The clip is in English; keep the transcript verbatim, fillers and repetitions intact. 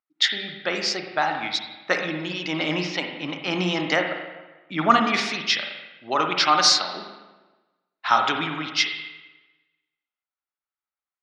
two basic values that you need in anything, in any endeavor. You want a new feature. What are we trying to solve? How do we reach it?